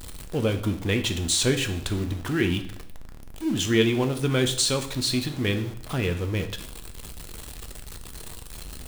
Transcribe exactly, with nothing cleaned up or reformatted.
Although good-natured and social to a degree, he was really one of the most self-conceited men I ever met.